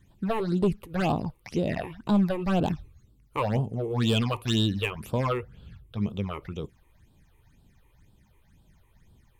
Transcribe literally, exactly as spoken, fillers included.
väldigt bra och eh, användbara. Ja, och genom att vi jämför de, de här produkterna